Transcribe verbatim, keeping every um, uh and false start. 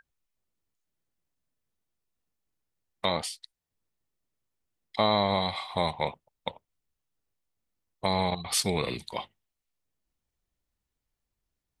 あ、すああ、はあ、はあ、ああ、そうなのか。